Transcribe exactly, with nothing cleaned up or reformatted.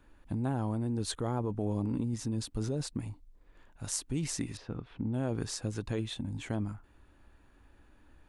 and now an indescribable uneasiness possessed me, a species of nervous hesitation and tremor.